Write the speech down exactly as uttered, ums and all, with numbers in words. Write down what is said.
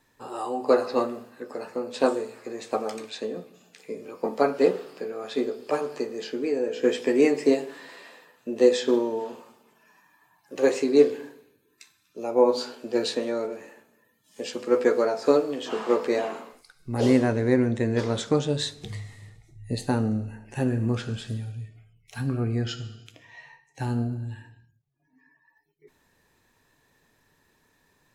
a un corazón, el corazón sabe que le está hablando el Señor, y lo comparte, pero ha sido parte de su vida, de su experiencia, de su recibir la voz del Señor en su propio corazón, en su propia manera de ver o entender las cosas. Es tan, tan hermoso el Señor, tan glorioso, tan